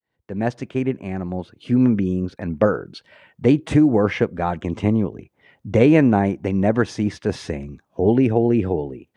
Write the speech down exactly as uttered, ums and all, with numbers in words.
domesticated animals, human beings, and birds. They too worship God continually. Day and night they never cease to sing, Holy, holy, holy